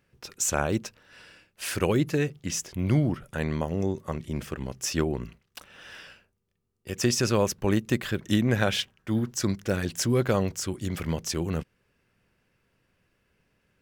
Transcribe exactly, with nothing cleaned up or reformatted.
sagt, Freude ist nur ein Mangel an Information. Jetzt ist ja so, als Politikerin hast du zum Teil Zugang zu Informationen.